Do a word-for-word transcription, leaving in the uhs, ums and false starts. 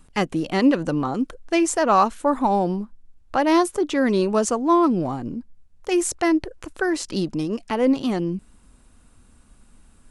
At the end of the month, they set off for home. But as the journey was a long one, they spent the first evening at an inn.